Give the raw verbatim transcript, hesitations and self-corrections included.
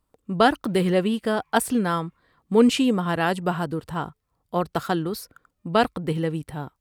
برق دہلوی کا اصل نام منشی مہاراج بہادر تھا اور تخلص برق دہلوی تھا ۔